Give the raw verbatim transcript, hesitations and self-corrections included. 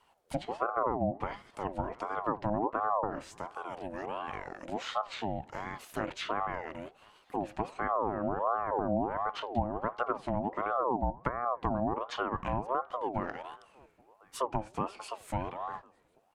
Dicevo, beh, talvolta del futuro sta per arrivare, riuscirci a farci amare. Lo stesso wow, M C D novanta persone che hanno beato una ricerca svelta di gare. Su te stesso si afferma.